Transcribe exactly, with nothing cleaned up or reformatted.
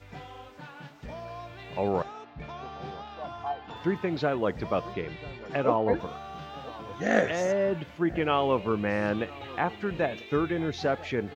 All right. Three things I liked about the game. Ed Oliver. Yes. Ed freaking Oliver, man. After that third interception,